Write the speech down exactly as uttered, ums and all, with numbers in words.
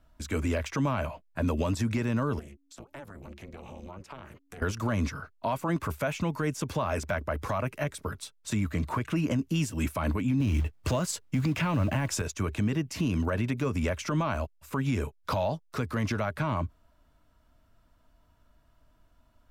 go the extra mile, and the ones who get in early so everyone can go home on time. There's Grainger, offering professional-grade supplies backed by product experts so you can quickly and easily find what you need. Plus, you can count on access to a committed team ready to go the extra mile for you. Call, click Grainger dot com.